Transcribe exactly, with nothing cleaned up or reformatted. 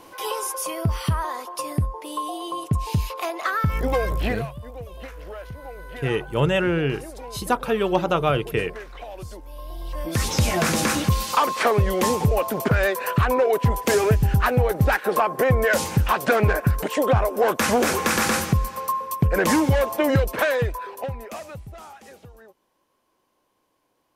Too hard to beat, and I you gonna get up, you gonna get dressed, you gonna get 이렇게 연애를 시작하려고 하다가 이렇게 I'm telling you, you going through pain. I know what you feeling. I know exactly, cause I've been there. I've done that. But you gotta work through it. And if you work through your pain, on the other side is a reward.